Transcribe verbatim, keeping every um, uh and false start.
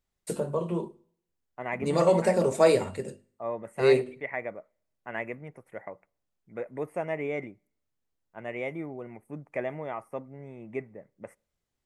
بس كان برضو انا عاجبني نيمار اول فيه ما كان حاجه. رفيع كده. اه بس انا عاجبني ايه. فيه حاجه بقى. انا عاجبني تصريحاته. ب- بص انا ريالي. انا ريالي والمفروض كلامه يعصبني جدا، بس